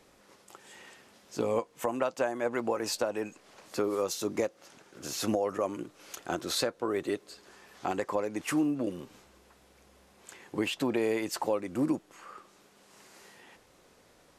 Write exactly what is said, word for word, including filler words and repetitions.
So from that time, everybody started to, uh, to get the small drum and to separate it, and they call it the tune boom, which today it's called the duduk.